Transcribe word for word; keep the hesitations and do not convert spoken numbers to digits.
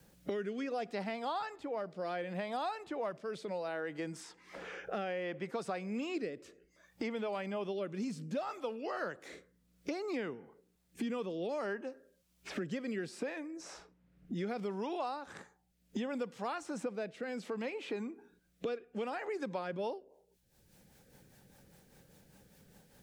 Or do we like to hang on to our pride and hang on to our personal arrogance uh, because I need it, even though I know the Lord? But he's done the work in you. If you know the Lord, he's forgiven your sins. You have the Ruach. You're in the process of that transformation. But when I read the Bible,